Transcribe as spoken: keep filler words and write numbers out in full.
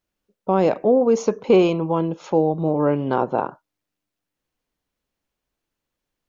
By always appear in one form or another.